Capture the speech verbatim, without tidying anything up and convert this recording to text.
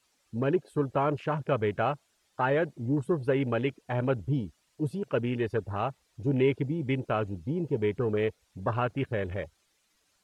मलिक सुल्तान शाह का बेटा कायद यूसुफजई मलिक अहमद भी उसी कबीले से था जो नेकबी बिन ताजुद्दीन के बेटों में बहाती खैल है।